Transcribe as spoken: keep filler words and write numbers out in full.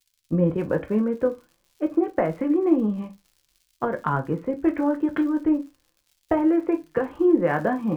میرے بٹوے میں تو اتنے پیسے بھی نہیں ہیں اور آگے سے پیٹرول کی قیمتیں پہلے سے کہیں زیادہ ہیں۔